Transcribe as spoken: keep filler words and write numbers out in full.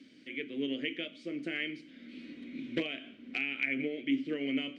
I get the little hiccups sometimes, but uh, I won't be throwing up